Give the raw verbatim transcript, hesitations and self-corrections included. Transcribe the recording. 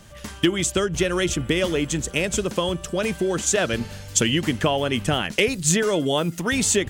Dewey's third-generation bail agents answer the phone twenty-four seven, so you can call anytime. eight oh one, three six